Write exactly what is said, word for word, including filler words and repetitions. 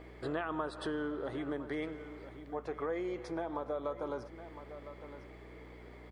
ni'mas to a human being. What a great ni'mah that Allah Ta'ala has